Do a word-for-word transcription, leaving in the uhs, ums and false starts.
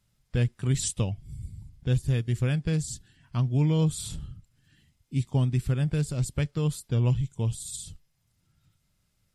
de Cristo desde diferentes ángulos y con diferentes aspectos teológicos.